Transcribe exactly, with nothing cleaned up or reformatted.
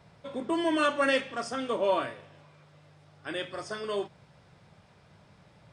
કુટુંબમાં પણ એક પ્રસંગ હોય અને પ્રસંગનો